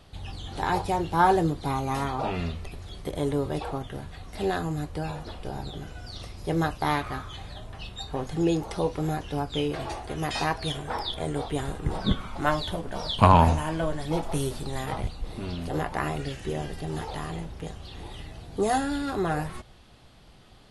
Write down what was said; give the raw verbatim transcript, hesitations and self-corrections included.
I can't buy them a pala. The Elove Cotua. Can I my door? Yamataga. Or the main top of my door bay. The Matapian, Elopian, Mount Todo. Oh, alone and it day in Lade. The Matai, the Pier, the Matai, the Pier. Yeah, ma.